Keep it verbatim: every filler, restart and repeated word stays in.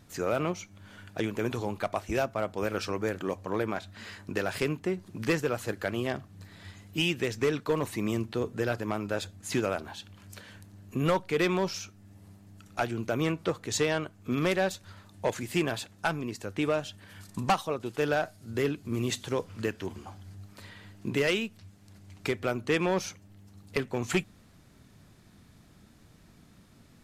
ciudadanos, ayuntamientos con capacidad para poder resolver los problemas de la gente desde la cercanía y desde el conocimiento de las demandas ciudadanas. No queremos ayuntamientos que sean meras oficinas administrativas bajo la tutela del ministro de turno. De ahí que planteemos el conflicto